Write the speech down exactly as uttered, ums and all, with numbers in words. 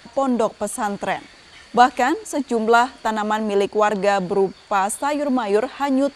pondok pesantren. Bahkan sejumlah tanaman milik warga berupa sayur mayur hanyut